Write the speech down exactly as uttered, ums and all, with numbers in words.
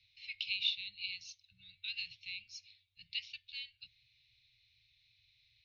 Vacation is, among other things, a discipline of